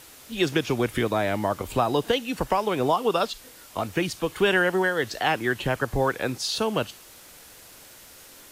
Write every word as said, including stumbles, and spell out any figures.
He is Mitchell Whitfield. I am Marco Flatlow. Thank you for following along with us on Facebook, Twitter, everywhere. It's at Your Tech Report, and so much